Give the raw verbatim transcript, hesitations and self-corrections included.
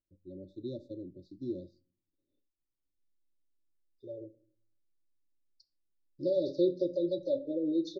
porque la mayoría fueron positivas. Claro. No, estoy totalmente de acuerdo. De hecho,